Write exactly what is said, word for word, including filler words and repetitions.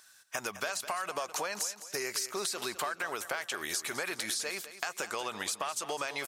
And the best part about Quince, they exclusively partner with factories committed to safe, ethical, and responsible manufacturing.